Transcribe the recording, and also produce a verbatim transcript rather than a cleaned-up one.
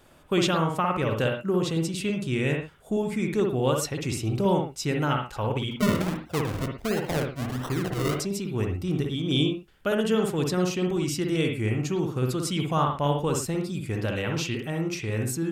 会上发表的洛杉矶宣言呼吁各国采取行动，接纳逃离或者破坏与维和经济稳定的移民。拜登政府将宣布一系列援助合作计划，包括三亿元的粮食安全资